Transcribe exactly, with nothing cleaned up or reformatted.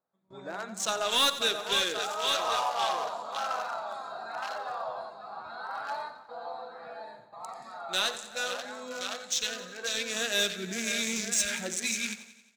بلند صلوات بفرست. نزد او چهره ابلیس حزین